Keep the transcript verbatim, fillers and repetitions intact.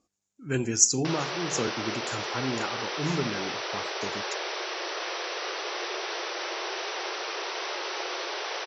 Wenn wir es so machen, sollten wir die Kampagne aber umbenennen, bat Dorrit.